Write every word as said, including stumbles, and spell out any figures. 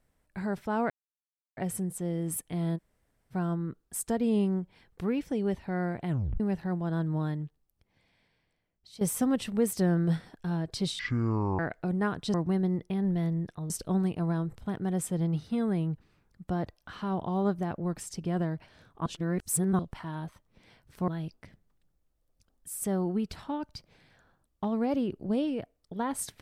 her flower essences, and from studying briefly with her and working with her one-on-one, she has so much wisdom uh, to share, or not just for women and men, almost only around plant medicine and healing, but how all of that works together on a single path for like. So we talked already way last